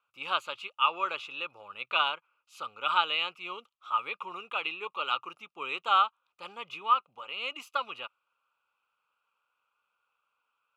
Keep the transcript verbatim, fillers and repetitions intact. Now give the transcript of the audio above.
इतिहासाची आवड आशिल्ले भोंवडेकार संग्रहालयांत येवन हांवें खणून काडिल्ल्यो कलाकृती पळयता तेन्ना जिवाक बरें दिसता म्हज्या.